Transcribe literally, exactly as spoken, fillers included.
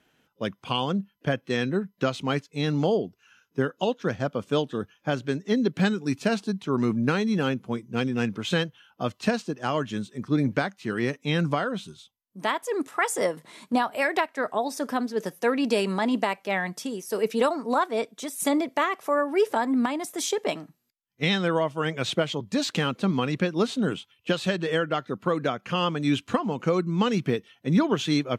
like pollen, pet dander, dust mites, and mold. Their Ultra HEPA filter has been independently tested to remove ninety-nine point nine nine percent of tested allergens, including bacteria and viruses. That's impressive. Now, Air Ductor also comes with a thirty-day money-back guarantee, so if you don't love it, just send it back for a refund minus the shipping. And they're offering a special discount to Money Pit listeners. Just head to air doctor pro dot com and use promo code MONEYPIT, and you'll receive a